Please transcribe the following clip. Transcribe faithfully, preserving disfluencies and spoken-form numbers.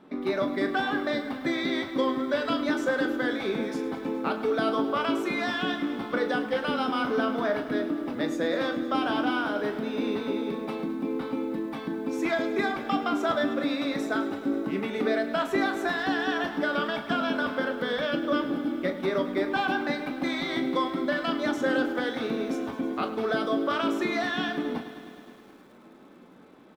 Quiero quedarme en ti, condename a ser feliz, a tu lado para siempre, ya que nada más la muerte me separará de ti. Si el tiempo pasa deprisa y mi libertad se acerca, dame cadena perpetua, que quiero quedarme en ti, condename a ser feliz, a tu lado para siempre.